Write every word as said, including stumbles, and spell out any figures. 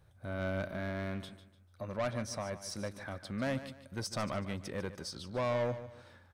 Uh, and on the right hand side, select how to make. This time I'm going to edit this as well.